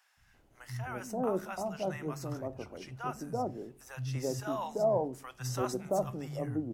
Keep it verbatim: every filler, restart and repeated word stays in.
Mecheres achas l'shnei masachim. What she does is, is that she sells for the sustenance of the year.